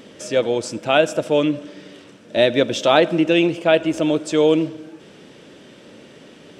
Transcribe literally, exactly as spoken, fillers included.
sehr großen Teils davon. Wir bestreiten die Dringlichkeit dieser Motion.